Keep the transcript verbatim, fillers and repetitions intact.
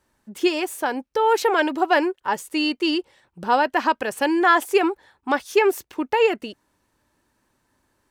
मध्ये सन्तोषम् अनुभवन् अस्तीति भवतः प्रसन्नास्यं मह्यं स्फुटयति।